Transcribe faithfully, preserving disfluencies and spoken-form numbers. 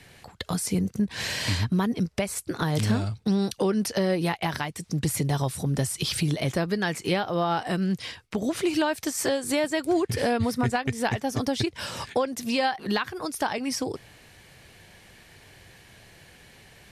gut aussehenden mhm. Mann im besten Alter. Ja. Und äh, ja, er reitet ein bisschen darauf rum, dass ich viel älter bin als er, aber ähm, beruflich läuft es äh, sehr, sehr gut, äh, muss man sagen, dieser Altersunterschied. Und wir lachen uns da eigentlich so